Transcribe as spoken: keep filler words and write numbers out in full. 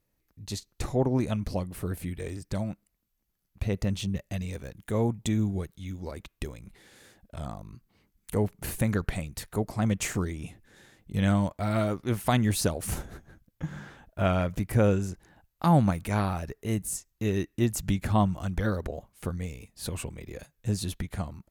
just totally unplug for a few days. Don't pay attention to any of it. Go do what you like doing. Um, go finger paint. Go climb a tree. You know, uh, find yourself. uh, because, oh my God, it's it, it's become unbearable for me. Social media has just become